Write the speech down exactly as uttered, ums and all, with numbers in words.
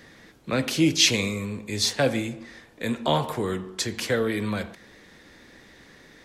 My keychain is heavy and awkward to carry in my